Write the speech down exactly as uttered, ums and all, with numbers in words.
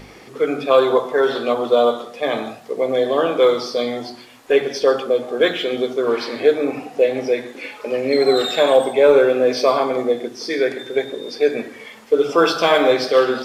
couldn't tell you what pairs of numbers add up to ten, but when they learned those things, they could start to make predictions. If there were some hidden things, they, and they knew there were ten altogether, and they saw how many they could see, they could predict what was hidden. For the first time, they started